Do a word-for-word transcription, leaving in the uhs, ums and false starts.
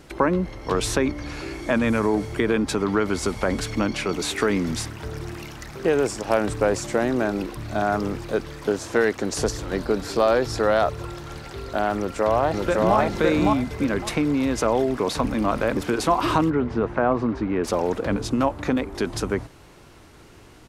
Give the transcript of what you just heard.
spring or a seep, and then it'll get into the rivers of Banks Peninsula, the streams. Yeah, this is the Holmes Bay stream, and um, it is very consistently good flow throughout um, the dry. The that dry. might be, might... you know, ten years old or something like that, but it's not hundreds of thousands of years old, and it's not connected to the